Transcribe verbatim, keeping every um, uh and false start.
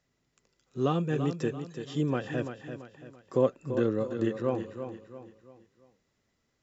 Lam admitted he might have got the date wrong.